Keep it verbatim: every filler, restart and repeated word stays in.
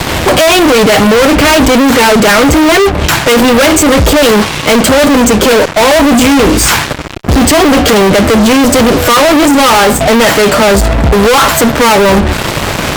Angry that Mordecai didn't bow down to him, but he went to the king and told him to kill all the Jews. He told the king that the Jews didn't follow his laws and that they caused lots of problems